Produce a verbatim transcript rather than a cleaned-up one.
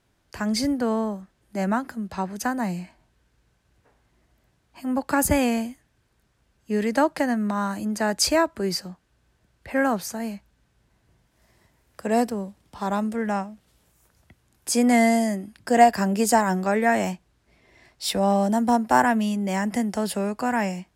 당신도 내만큼 바보잖아. 행복하세. 유리 덕혜는 마 인자 치아 뿌이소. 별로 없어. 그래도 바람 불러. 지는 그래 감기 잘 안 걸려. 시원한 밤바람이 내한텐 더 좋을 거라.